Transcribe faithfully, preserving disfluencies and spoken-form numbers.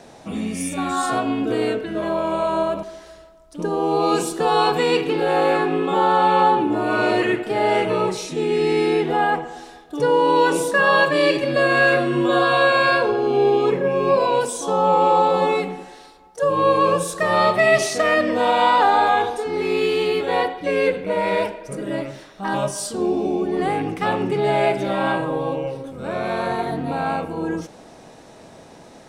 I sandeblad, då ska vi glömma mörker och kyla. Då ska vi glömma oro och sorg. Då ska vi känna att livet blir bättre, att solen kan glädja och värma vår